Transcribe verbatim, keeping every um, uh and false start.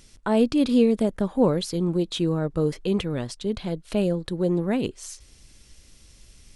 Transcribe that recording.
I did hear that the horse in which you are both interested had failed to win the race.